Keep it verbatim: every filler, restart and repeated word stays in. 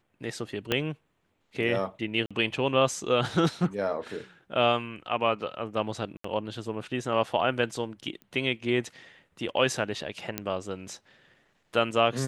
nicht so viel bringen. Okay, ja. Die Niere bringt schon was. Ja, okay. ähm, aber da, also da muss halt eine ordentliche Summe fließen. Aber vor allem, wenn es so um Ge- Dinge geht, die äußerlich erkennbar sind, dann sagst